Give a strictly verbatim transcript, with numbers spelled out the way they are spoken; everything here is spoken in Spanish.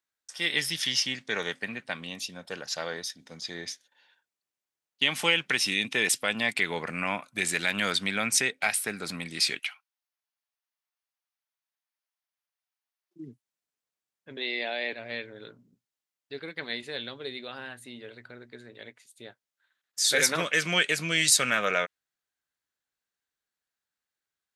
Es que es difícil, pero depende también si no te la sabes. Entonces, ¿quién fue el presidente de España que gobernó desde el año dos mil once hasta el dos mil dieciocho? Mm. De, a ver, a ver, el- yo creo que me dicen el nombre y digo, ah, sí, yo recuerdo que ese señor existía. Es, Pero es mu- no, es muy, es muy sonado, la verdad.